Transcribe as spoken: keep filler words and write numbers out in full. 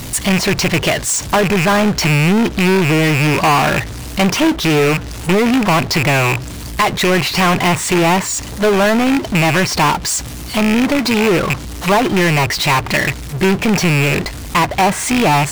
and certificates are designed to meet you where you are and take you where you want to go. At Georgetown S C S, the learning never stops, and neither do you. Write your next chapter. Be continued at S C S